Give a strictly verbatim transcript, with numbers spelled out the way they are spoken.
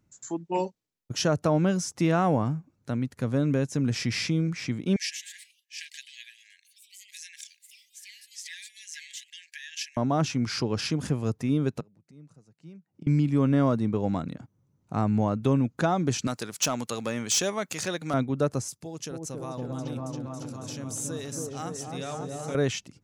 פוטבול. וכשאתה אומר סטיאאווה, אתה מתכוון בעצם ל-שישים שבעים ממש עם שורשים חברתיים ותרבותיים חזקים, עם מיליוני אוהדים ברומניה. המועדון הוקם בשנת אלף תשע מאות ארבעים ושבע כחלק מאגודת הספורט של הצבא הרומני, תחת השם סי אס איי סטיאאווה בוקרשטי.